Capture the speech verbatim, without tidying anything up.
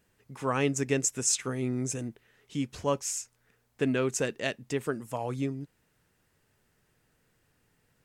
grinds against the strings and he plucks the notes at, at different volumes.